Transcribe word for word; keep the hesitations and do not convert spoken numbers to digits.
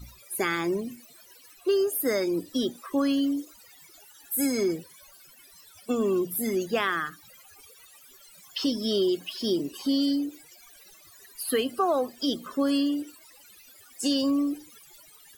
三理神一开，子五子也，辟以平天，随风一开，今